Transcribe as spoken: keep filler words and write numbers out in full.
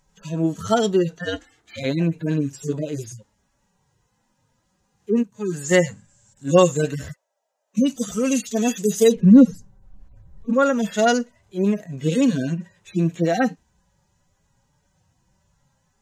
המובחר ביותר היה ניתן למצוא באזור. אם כל זה לא עובד לכם, אם תוכלו להשתמש בפייק ניוז, כמו למשל עם גרינלנד שנקראה